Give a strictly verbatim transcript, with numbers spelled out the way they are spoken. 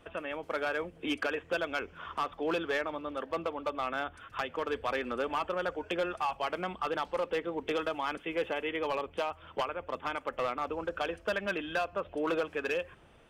നിയമപ്രകാരവും ഈ കളിസ്ഥലങ്ങൾ ആ സ്കൂളിൽ വേണമെന്ന് നിർബന്ധമുണ്ടെന്നാണ് ഹൈക്കോടതി പറയുന്നത്. മാത്രമല്ല കുട്ടികൾ ആ പഠനം അതിനപ്പുറത്തേക്ക് കുട്ടികളുടെ മാനസിക ശാരീരിക വളർച്ച വളരെ പ്രധാനപ്പെട്ടതാണ്. അതുകൊണ്ട് കളിസ്ഥലങ്ങൾ ഇല്ലാത്ത സ്കൂളുകൾക്കെതിരെ